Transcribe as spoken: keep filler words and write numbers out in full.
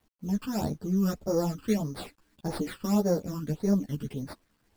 Mackay grew up around films, as his father owned a film agency.